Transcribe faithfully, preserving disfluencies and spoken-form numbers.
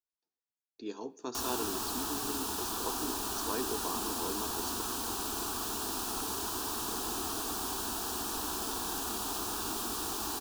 Die Hauptfassade mit Südenden ist offen und zwei urbane Räume ausgewichen.